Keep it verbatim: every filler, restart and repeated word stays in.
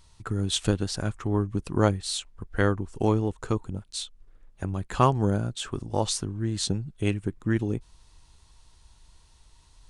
Negroes fed us afterward with rice prepared with oil of coconuts, and my comrades who had lost their reason ate of it greedily.